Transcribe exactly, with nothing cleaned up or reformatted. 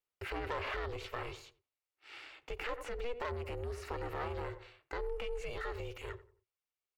Der Fall war herrlich weich. Die Katze blieb eine genussvolle Weile, dann ging sie ihre Wege.